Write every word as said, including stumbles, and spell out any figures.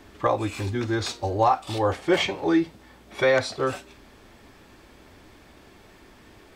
Probably can do this a lot more efficiently, faster,